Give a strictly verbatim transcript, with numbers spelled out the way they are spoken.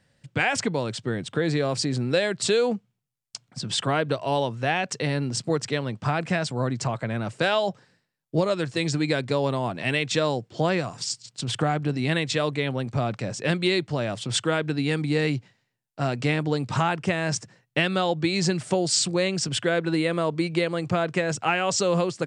basketball experience. Crazy offseason there too. Subscribe to all of that and the Sports Gambling Podcast. We're already talking N F L. What other things that we got going on? N H L playoffs. Subscribe to the N H L Gambling Podcast. N B A playoffs. Subscribe to the N B A uh, Gambling Podcast. M L B's in full swing. Subscribe to the M L B Gambling Podcast. I also host the